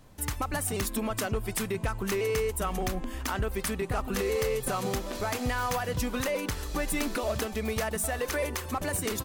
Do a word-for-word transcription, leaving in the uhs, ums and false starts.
My blessings too much, I know fit to the calculate, amo. I know fit to the calculate, amo. Right now I dey jubilate, waiting God don't do me, I dey celebrate. My blessings